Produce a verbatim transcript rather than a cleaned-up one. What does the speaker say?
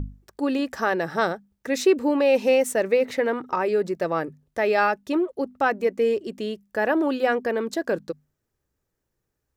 कुली खानः कृषिभूमेः सर्वेक्षणम् आयोजितवान्, तया किम् उत्पाद्यते इति करमूल्याङ्कनं च कर्तुम्।